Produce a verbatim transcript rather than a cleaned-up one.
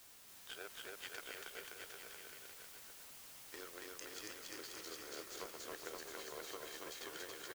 Первый день